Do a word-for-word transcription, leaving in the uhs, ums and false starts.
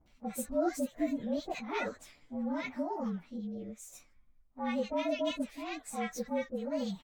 I suppose we couldn't make it out. We weren't home, he mused. I'd better get the tracks out to Portly Lake.